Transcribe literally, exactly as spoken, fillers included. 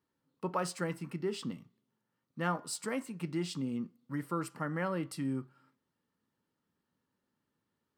but by strength and conditioning. Now, strength and conditioning refers primarily to